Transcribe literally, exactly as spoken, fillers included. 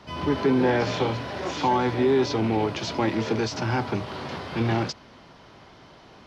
We've been there for five years or more just waiting for this to happen, and now it's